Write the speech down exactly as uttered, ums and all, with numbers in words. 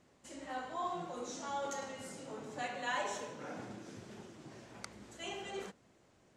herum und schauen ein bisschen und vergleichen. Drehen wir die